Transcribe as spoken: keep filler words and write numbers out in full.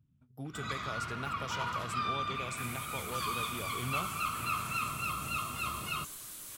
gute Bäcker aus der Nachbarschaft, aus dem Ort oder aus dem Nachbarort oder wie auch immer.